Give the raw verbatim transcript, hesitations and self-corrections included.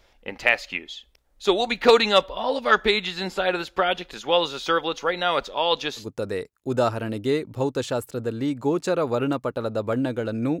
and task queues. So we'll be coding up all of our pages inside of this project as well as the servlets. Right now it's all just ಉದಾಹರಣೆಗೆ ಭೌತಶಾಸ್ತ್ರದಲ್ಲಿ ಗೋಚರ ವರ್ಣಪಟಲದ ಬಣ್ಣಗಳನ್ನು